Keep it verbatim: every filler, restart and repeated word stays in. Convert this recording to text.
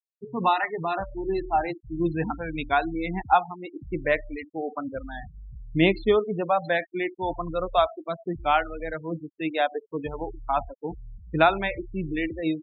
एक सौ बारह के बारह पूरे सारे स्क्रूज यहाँ पे निकाल लिए हैं। अब हमें इसकी बैक प्लेट को ओपन करना है। मेक श्योर कि जब आप बैक प्लेट को ओपन करो तो आपके पास कोई कार्ड वगैरह हो जिससे कि आप इसको जो है वो उठा सको। फिलहाल मैं इसी ब्लेड का यूज